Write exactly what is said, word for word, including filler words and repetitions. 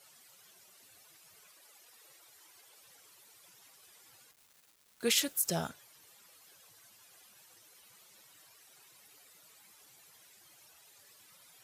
geschützter,